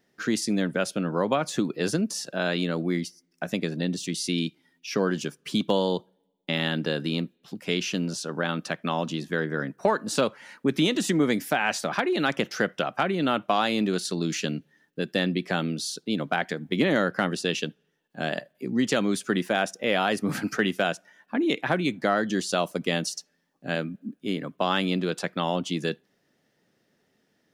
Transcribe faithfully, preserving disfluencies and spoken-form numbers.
increasing their investment in robots. Who isn't? Uh, you know, we, I think as an industry, see shortage of people, and uh, the implications around technology is very, very important. So with the industry moving fast, though, how do you not get tripped up? How do you not buy into a solution that then becomes, you know, back to the beginning of our conversation, uh, retail moves pretty fast, A I is moving pretty fast. How do you how do you guard yourself against, um, you know, buying into a technology that